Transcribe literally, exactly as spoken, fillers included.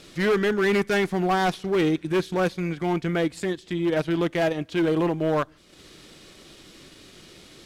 If you remember anything from last week, this lesson is going to make sense to you as we look at it into a little more